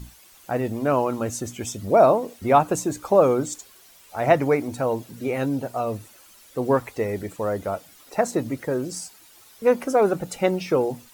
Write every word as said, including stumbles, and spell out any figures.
I didn't know, and my sister said, well, the office is closed. I had to wait until the end of the workday before I got tested because, because I was a potential